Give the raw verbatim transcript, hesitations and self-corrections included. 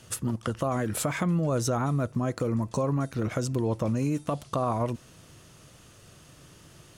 من قطاع الفحم وزعامة مايكل ماكورماك للحزب الوطني تبقى عرض